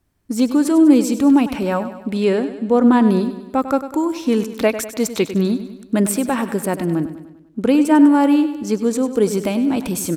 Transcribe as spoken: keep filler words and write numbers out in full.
जिगुजौ नैजिद' मायथाइयाव, बियो बर्मानि पाकक्कु हिल ट्रेक्त्स डिस्ट्रिक्टनि मोनसे बाहागो जादोंमोन, ब्रै जानुवारि जिगुजौ ब्रैजिदाइन मायथाइसिम।